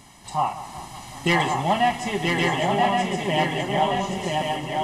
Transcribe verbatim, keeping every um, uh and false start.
Talk. There is one activity. There is one activity.